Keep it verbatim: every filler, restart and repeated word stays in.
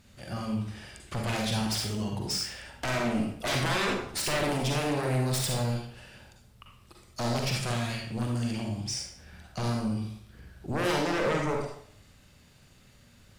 um, provide jobs for the locals. Um, our goal, starting in January, was to electrify one million homes. Um, we're a little over